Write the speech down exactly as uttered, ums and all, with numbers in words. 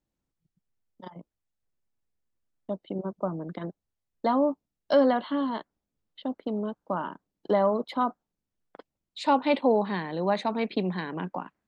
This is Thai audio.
ใช่ชอบพิมพ์มากกว่าเหมือนกันแล้วเออแล้วถ้าชอบพิมพ์มากกว่าแล้วชอบชอบให้โทรหาหรือว่าชอบให้พิมพ์หามากกว่า